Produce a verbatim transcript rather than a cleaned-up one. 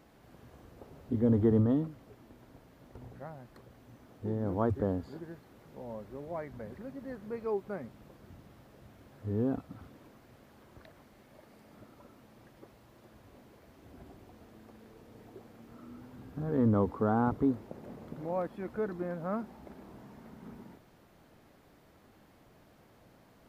You gonna get him in? I'm trying. Yeah, white bass. Look at this. Oh, it's a white bass. Look at this big old thing. Yeah. That ain't no crappie. Boy, it sure could have been, huh?